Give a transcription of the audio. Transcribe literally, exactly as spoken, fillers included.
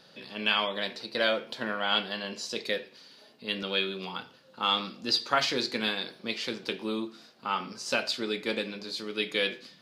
And now we're going to take it out, turn it around, and then stick it in the way we want. Um, this pressure is going to make sure that the glue um, sets really good and that there's a really good